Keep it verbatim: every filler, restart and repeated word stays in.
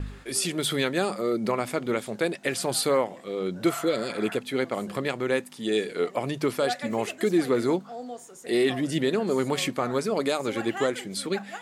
Si je me souviens bien, euh, dans la fable de La Fontaine, elle s'en sort euh, deux fois. Hein. Elle est capturée par une première belette qui est euh, ornithophage, qui mange que des oiseaux. Et elle lui dit, mais non, mais moi je suis pas un oiseau, regarde, j'ai des poils, je suis une souris.